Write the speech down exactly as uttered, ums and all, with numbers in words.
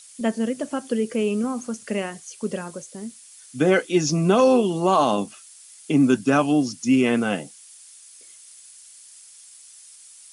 datorită faptului că ei nu au fost creați cu dragoste, there is no love in the devil's D N A.